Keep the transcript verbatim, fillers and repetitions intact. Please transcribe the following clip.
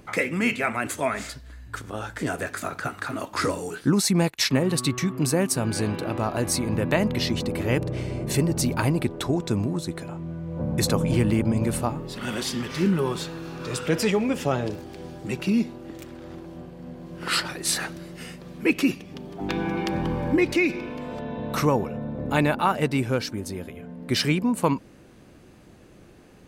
Gegen Media, mein Freund. Quark. Ja, wer Quark kann, kann auch Grohl. Lucy merkt schnell, dass die Typen seltsam sind, aber als sie in der Bandgeschichte gräbt, findet sie einige tote Musiker. Ist auch ihr Leben in Gefahr? Sag mal, was ist denn mit dem los? Der ist plötzlich umgefallen. Mickey? Scheiße. Mickey! Mickey! Grohl, eine A R D-Hörspielserie. Geschrieben vom